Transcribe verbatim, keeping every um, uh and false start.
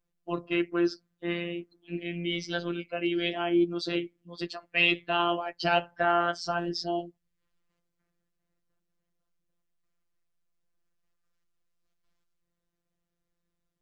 porque pues eh, en, en islas o en el Caribe hay, no sé, no sé, champeta, bachata, salsa.